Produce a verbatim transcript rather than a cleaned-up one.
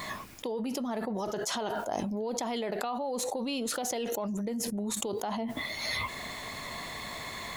तो भी तुम्हारे को बहुत अच्छा लगता है। वो चाहे लड़का हो, उसको भी उसका सेल्फ कॉन्फिडेंस बूस्ट होता है।